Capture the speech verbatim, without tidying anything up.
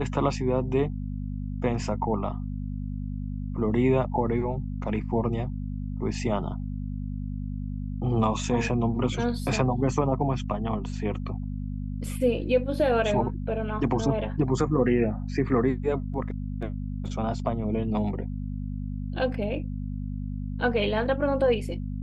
está la ciudad de Pensacola, Florida, Oregon, California, Luisiana. No sé, ese nombre, su- No ese sé. nombre suena como español, ¿cierto? Sí, yo puse Su- Oregon, pero no, Yo puse, no era. yo puse Florida. Sí, Florida porque suena español el nombre. Ok. Ok, la otra pregunta dice,